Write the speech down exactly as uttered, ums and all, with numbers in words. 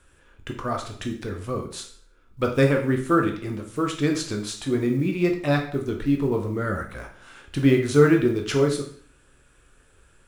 to prostitute their votes, but they have referred it in the first instance to an immediate act of the people of America to be exerted in the choice of